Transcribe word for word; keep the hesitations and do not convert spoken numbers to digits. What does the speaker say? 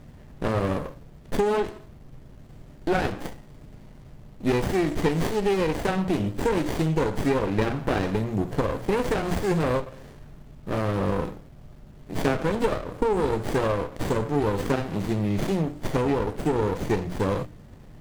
呃波Light 也是全系列商品最轻的，只有两百零五克，非常适合呃小朋友或者手部有伤以及女性球友做选择。